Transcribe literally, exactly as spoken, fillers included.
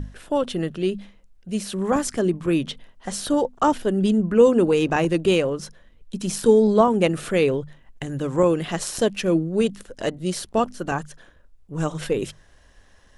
Fortunately, this rascally bridge has so often been blown away by the gales. It is so long and frail, and the Rhône has such a width at these spots that, well, faith,